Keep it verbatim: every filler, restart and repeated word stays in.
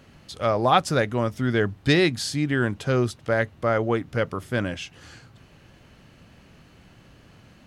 Uh, lots of that going through there. Big cedar and toast backed by white pepper finish.